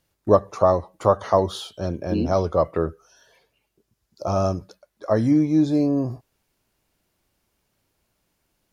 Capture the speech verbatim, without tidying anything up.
ruck truck, truck house and, and mm-hmm. helicopter. Um, are you using